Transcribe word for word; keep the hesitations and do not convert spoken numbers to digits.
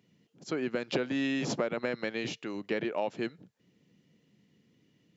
So eventually Spider-Man managed to get it off him.